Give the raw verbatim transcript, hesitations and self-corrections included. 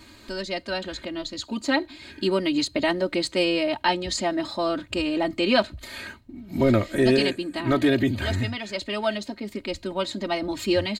todos y a todas los que nos escuchan y bueno, y esperando que este año sea mejor que el anterior. Bueno, no eh, tiene pinta. No tiene pinta. Los primeros días, pero bueno, esto quiere decir que esto igual es un tema de emociones